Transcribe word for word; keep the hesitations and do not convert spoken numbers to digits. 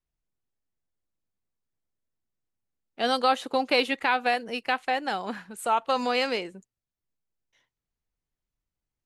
Eu não gosto com queijo e café, e café, não. Só a pamonha mesmo.